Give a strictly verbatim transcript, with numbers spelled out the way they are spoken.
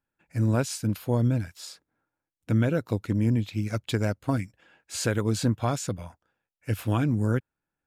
in less than four minutes. The medical community up to that point said it was impossible. If one were